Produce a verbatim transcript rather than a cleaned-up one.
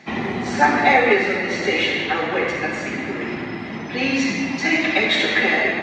Some areas of the station are wet and slippery. Please take extra care.